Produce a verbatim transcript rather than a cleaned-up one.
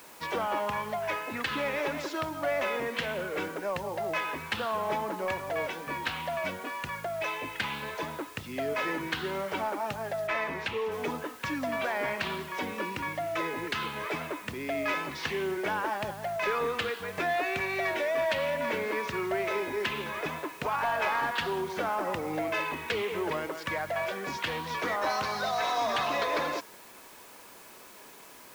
Strong, you can't surrender, no, no, no. Giving your heart and soul to vanity, yeah. Makes your life filled with pain and misery. While life goes on, everyone's got to stand strong.